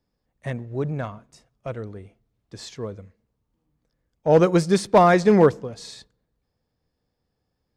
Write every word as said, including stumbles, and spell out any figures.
and would not utterly destroy them. All that was despised and worthless